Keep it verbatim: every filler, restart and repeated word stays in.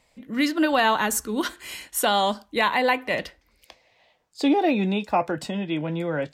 reasonably well at school. So yeah, I liked it. So you had a unique opportunity when you were a